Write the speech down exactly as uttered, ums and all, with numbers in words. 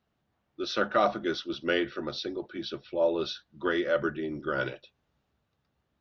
The sarcophagus was made from a single piece of flawless grey Aberdeen granite.